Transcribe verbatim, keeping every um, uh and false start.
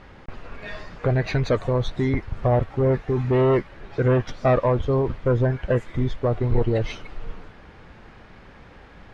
Connections across the Parkway to Bay Ridge are also present at these parking areas.